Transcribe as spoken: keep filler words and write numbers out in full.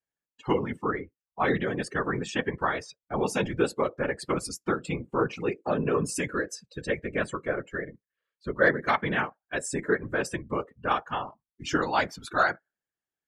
totally free. All you're doing is covering the shipping price. I will send you this book that exposes thirteen virtually unknown secrets to take the guesswork out of trading. So grab your copy now at secret investing book dot com. Be sure to like, subscribe,